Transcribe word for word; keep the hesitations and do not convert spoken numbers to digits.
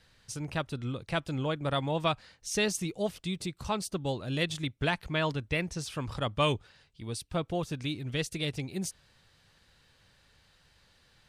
Captain, Captain Lloyd Maramova says the off-duty constable allegedly blackmailed a dentist from Grabouw. He was purportedly investigating incidents.